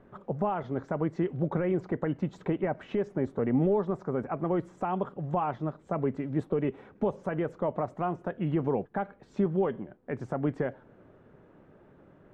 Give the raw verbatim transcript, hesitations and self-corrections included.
важных событий в украинской политической и общественной истории, можно сказать, одного из самых важных событий в истории постсоветского пространства и Европы. Как сегодня эти события